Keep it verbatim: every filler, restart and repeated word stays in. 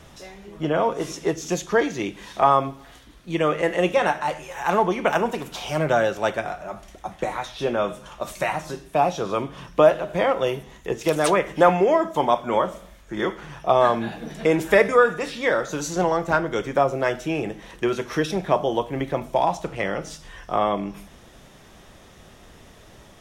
You know, it's it's just crazy. Um, you know, and, and again, I I don't know about you, but I don't think of Canada as like a, a, a bastion of, of fascism, but apparently it's getting that way. Now, more from up north for you. Um, in February of this year, so this isn't a long time ago, two thousand nineteen, there was a Christian couple looking to become foster parents. Um,